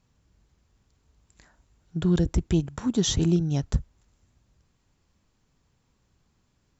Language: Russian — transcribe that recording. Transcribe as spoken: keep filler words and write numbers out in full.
дура ты петь будешь или нет